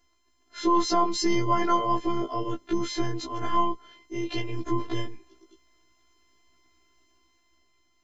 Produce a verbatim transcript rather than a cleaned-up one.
So some say, why not offer our two cents on how it can improve then?